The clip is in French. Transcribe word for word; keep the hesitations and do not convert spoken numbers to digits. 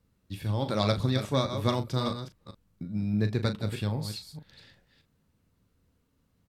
différentes. Alors la première fois, Valentin n'était pas de confiance.